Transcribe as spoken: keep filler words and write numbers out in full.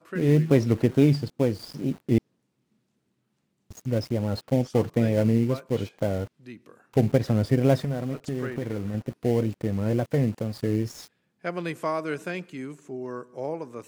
Eh, pues lo que tú dices, pues y, y lo hacía más como por tener amigos, por estar con personas y relacionarme, que pues realmente por el tema de la fe. Entonces, Heavenly Father, thank you for all of the